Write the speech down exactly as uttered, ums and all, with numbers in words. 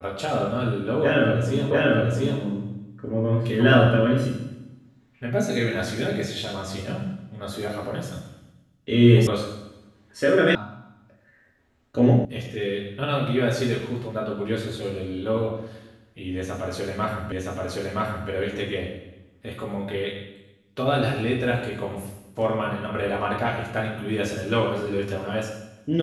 rachado, ¿no? El logo me Claro, parecía un, claro, como, como congelado, está buenísimo. Me parece que hay una ciudad que se llama así, ¿no? Una ciudad japonesa. Eh, seguramente. ¿Cómo? Este, no, no, que iba a decir justo un dato curioso sobre el logo y desapareció la imagen, desapareció la imagen, pero viste que es como que todas las letras que conforman el nombre de la marca están incluidas en el logo, no sé si lo viste alguna vez.